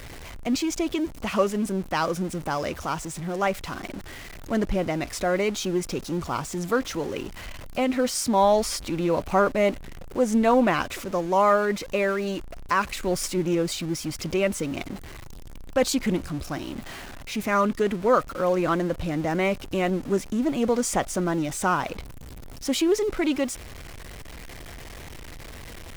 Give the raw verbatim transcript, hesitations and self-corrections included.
and she's taken thousands and thousands of ballet classes in her lifetime. When the pandemic started, she was taking classes virtually, and her small studio apartment was no match for the large, airy, actual studios she was used to dancing in. But she couldn't complain. She found good work early on in the pandemic and was even able to set some money aside. So she was in pretty good...